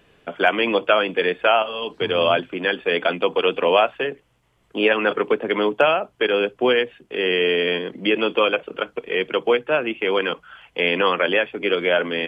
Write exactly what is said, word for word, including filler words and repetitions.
Flamengo estaba interesado, pero uh-huh. al final se decantó por otro base, y era una propuesta que me gustaba, pero después, eh, viendo todas las otras eh, propuestas, dije, bueno, eh, no, en realidad yo quiero quedarme